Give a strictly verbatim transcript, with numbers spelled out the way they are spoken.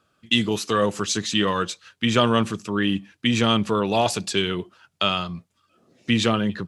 Eagles throw for sixty yards, Bijan run for three, Bijan for a loss of two, um, Bijan inc-